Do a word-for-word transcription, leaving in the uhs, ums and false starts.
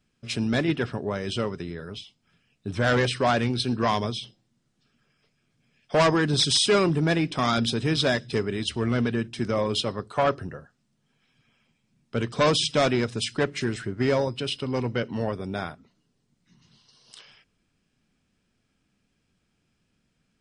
in many different ways over the years, in various writings and dramas. However, it is assumed many times that his activities were limited to those of a carpenter. But a close study of the scriptures reveal just a little bit more than that.